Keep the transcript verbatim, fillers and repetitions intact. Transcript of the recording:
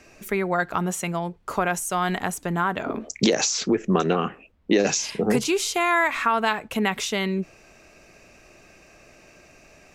for your work on the single Corazón Espinado. Yes, with Maná. Yes. Uh-huh. Could you share how that connection